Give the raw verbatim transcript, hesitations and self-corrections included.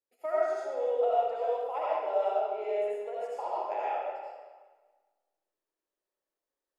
First rule of Don't Fight Love is let's talk about it.